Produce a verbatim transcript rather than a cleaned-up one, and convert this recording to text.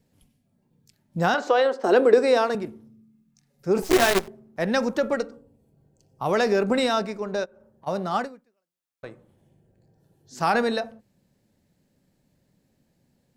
ഞാൻ സ്വയം സ്ഥലം വിടുകയാണെങ്കിൽ തീർച്ചയായും എന്നെ കുറ്റപ്പെടുത്തും. അവളെ ഗർഭിണിയാക്കിക്കൊണ്ട് അവൻ നാട് വിട്ടു പറയും. സാരമില്ല,